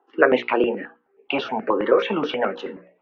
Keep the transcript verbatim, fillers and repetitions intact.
La mescalina, que és un poderós al·lucinogen.